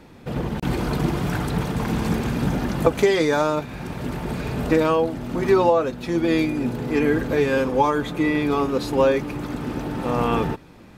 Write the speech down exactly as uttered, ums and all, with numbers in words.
Okay, uh, you know, we do a lot of tubing and, and water skiing on this lake. Uh,